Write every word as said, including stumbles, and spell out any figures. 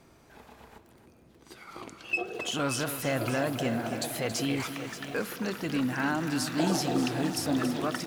Joseph Fedler, genannt Fatty, öffnete den Hahn des riesigen hölzernen Bottichs